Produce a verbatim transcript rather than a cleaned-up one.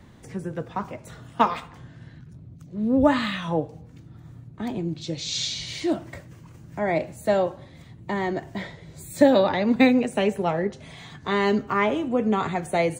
It's because of the pockets. Ha! Wow. I am just shook. All right, so, um, so I'm wearing a size large. Um, I would not have sized